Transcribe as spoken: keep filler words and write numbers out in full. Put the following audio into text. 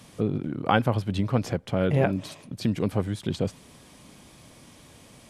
äh, einfaches Bedienkonzept halt ja. und ziemlich unverwüstlich. Das